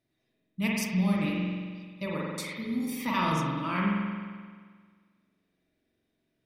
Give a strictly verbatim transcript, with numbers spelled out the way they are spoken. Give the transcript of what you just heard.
Next morning, there were two thousand armed